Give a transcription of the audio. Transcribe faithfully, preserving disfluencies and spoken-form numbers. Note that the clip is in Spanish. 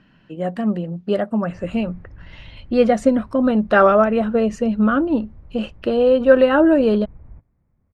ella también viera como ese ejemplo. Y ella sí nos comentaba varias veces, mami, es que yo le hablo y ella